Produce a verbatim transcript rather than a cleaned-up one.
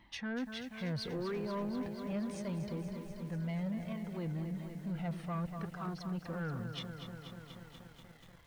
Church has aureoled and sainted the men and women who have fought the cosmic urge.